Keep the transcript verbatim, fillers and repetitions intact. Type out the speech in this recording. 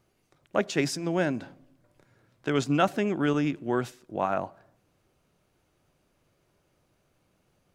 like chasing the wind. There was nothing really worthwhile